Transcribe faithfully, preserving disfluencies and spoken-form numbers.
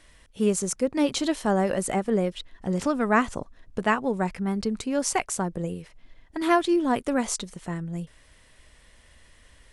He is as good-natured a fellow as ever lived, a little of a rattle, but that will recommend him to your sex, I believe. And how do you like the rest of the family?"